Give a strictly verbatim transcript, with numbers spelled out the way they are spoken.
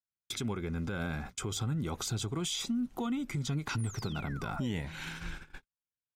일지 모르겠는데 조선은 역사적으로 신권이 굉장히 강력했던 나라입니다. 예.